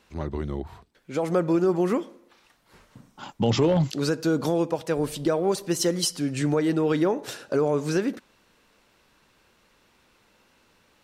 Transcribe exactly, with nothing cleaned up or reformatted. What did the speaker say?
Malbruno. Georges Malbruno, bonjour. Bonjour. Vous êtes grand reporter au Figaro, spécialiste du Moyen-Orient. Alors, vous avez